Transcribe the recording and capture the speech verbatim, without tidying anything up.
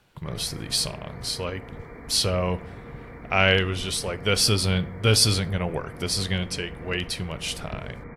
most of these songs. Like, so I was just like, this isn't this isn't gonna work. This is gonna take way too much time.